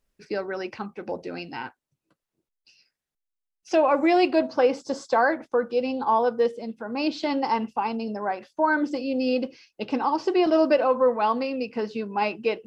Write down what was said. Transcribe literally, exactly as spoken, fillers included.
feel really comfortable doing that. So a really good place to start for getting all of this information and finding the right forms that you need. It can also be a little bit overwhelming because you might get